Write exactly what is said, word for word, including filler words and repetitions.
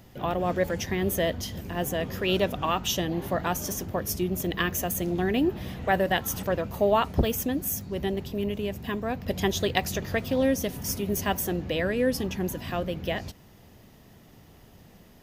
Ottawa River Transit as a creative option for us to support students in accessing learning, whether that's for their co-op placements within the community of Pembroke, potentially extracurriculars if students have some barriers in terms of how they get